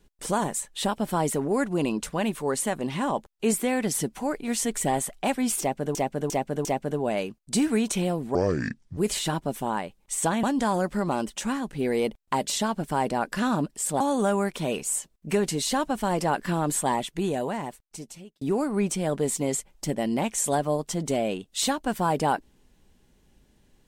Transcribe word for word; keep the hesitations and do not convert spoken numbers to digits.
Plus, Shopify's award-winning twenty-four seven help is there to support your success every step of the step of the step of the step of the way. Do retail right with Shopify. Sign one dollar per month trial period at shopify.com slash all lowercase. Go to shopify.com slash B O F to take your retail business to the next level today. Shopify dot com